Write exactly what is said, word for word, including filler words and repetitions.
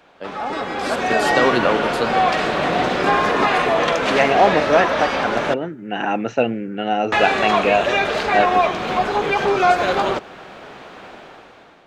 بتستورد او بتصدر يعني اه مزرعة فاكهة مثلا مثلا ان انا ازرع مانجا